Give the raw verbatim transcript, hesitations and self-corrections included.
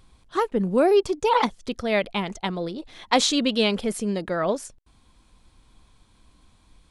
"I've been worried to death," declared Aunt Emily as she began kissing the girls.